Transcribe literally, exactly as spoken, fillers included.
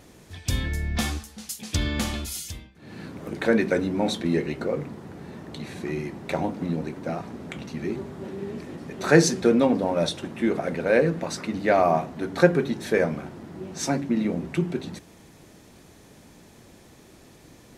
L'Ukraine est un immense pays agricole qui fait quarante millions d'hectares cultivés. Très étonnant dans la structure agraire parce qu'il y a de très petites fermes, cinq millions de toutes petites fermes.